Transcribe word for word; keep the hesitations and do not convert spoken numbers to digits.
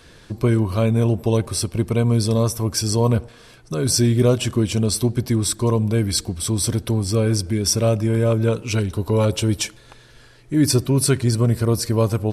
Pa i u H N L-u polako se pripremaju za nastavak sezone. Znaju se igrači koji će nastupiti u skorom Davis Cup susretu. Za S B S radio javlja Željko Kovačević. Ivica Tucak, izborni hrvatski vaterpolo